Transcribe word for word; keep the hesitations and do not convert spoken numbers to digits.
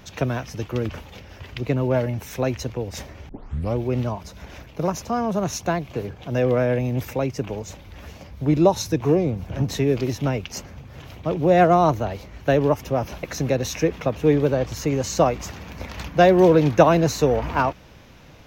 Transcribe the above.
to come out to the group. We're going to wear inflatables. No, we're not. The last time I was on a stag do and they were wearing inflatables, we lost the groom and two of his mates. Like, where are they? They were off to have sex and go to strip clubs. We were there to see the sights. They were all in dinosaur out.